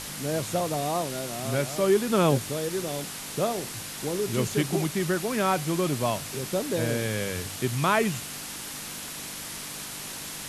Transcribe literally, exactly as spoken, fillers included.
Não é só, não, né? Não, não é só ele, não. Não é só ele, não. Então, uma notícia... Eu fico muito envergonhado, viu, Lorival? Eu também. É, mais